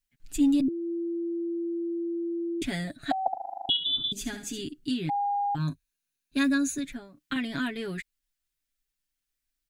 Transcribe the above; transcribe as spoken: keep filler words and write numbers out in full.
今天陈汉枪击一人死亡。亚当斯城二零二六